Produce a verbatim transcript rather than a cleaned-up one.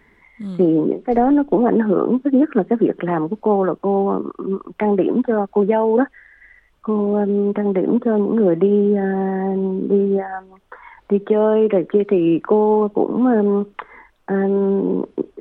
Ừ. Thì những cái đó nó cũng ảnh hưởng. Thứ nhất là cái việc làm của cô là cô trang điểm cho cô dâu đó. Cô um, trang điểm cho những người đi uh, đi uh, đi chơi rồi kia, thì cô cũng um, um,